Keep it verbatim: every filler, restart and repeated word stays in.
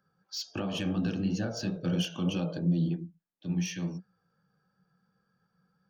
Справжня модернізація перешкоджатиме їм, тому що